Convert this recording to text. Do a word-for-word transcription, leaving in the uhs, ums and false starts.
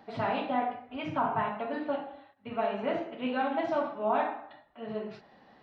website that is compatible for devices regardless of what risk.